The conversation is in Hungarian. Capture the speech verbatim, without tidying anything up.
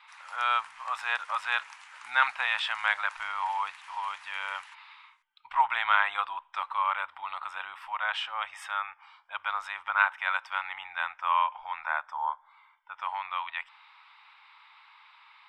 azért, azért nem teljesen meglepő, hogy, hogy problémái adottak a Red Bullnak az erőforrással, hiszen ebben az évben át kellett venni mindent a Hondától. Tehát a Honda ugye